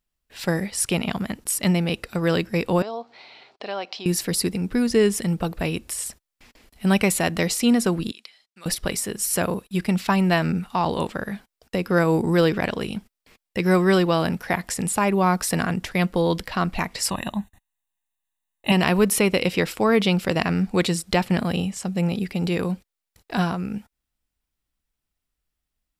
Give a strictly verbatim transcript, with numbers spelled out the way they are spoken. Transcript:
for skin ailments, and they make a really great oil that I like to use for soothing bruises and bug bites. And like I said, they're seen as a weed most places, so you can find them all over. They grow really readily. They grow really well in cracks in sidewalks and on trampled, compact soil. And I would say that if you're foraging for them, which is definitely something that you can do, um,